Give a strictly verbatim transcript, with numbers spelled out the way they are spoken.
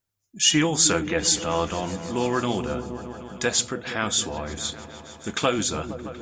She also guest starred on "Law and Order", "Desperate Housewives", "The Closer",